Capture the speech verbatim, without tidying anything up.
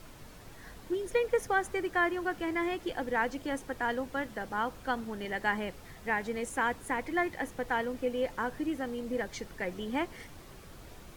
Queensland के स्वास्थ्य अधिकारियों का कहना है कि अब राज्य के अस्पतालों पर दबाव कम होने लगा है। राज्य ने सात सैटेलाइट अस्पतालों के लिए आखिरी जमीन भी रक्षित कर ली है,